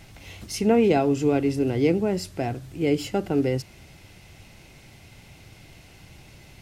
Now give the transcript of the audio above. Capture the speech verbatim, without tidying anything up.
Si no hi ha usuaris d'una llengua, es perd, i això també és